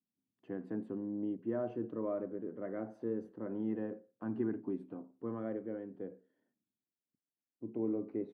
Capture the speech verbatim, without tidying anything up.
Cioè, nel senso, mi piace trovare per ragazze straniere anche per questo. Poi magari ovviamente tutto quello che